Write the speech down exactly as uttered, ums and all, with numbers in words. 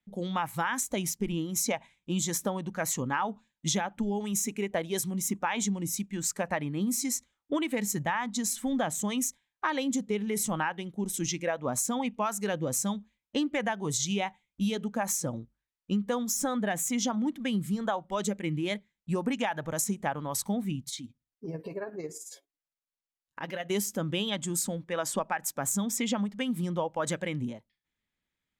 Com uma vasta experiência em gestão educacional, já atuou em secretarias municipais de municípios catarinenses, universidades, fundações, além de ter lecionado em cursos de graduação e pós-graduação em pedagogia e educação. Então, Sandra, seja muito bem-vinda ao Pode Aprender e obrigada por aceitar o nosso convite. Eu que agradeço. Agradeço também, Adilson, pela sua participação. Seja muito bem-vindo ao Pode Aprender.